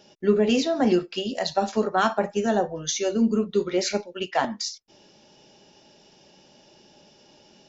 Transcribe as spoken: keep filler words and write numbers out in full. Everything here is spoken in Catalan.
L'obrerisme mallorquí es va formar a partir de l'evolució d'un grup d'obrers republicans.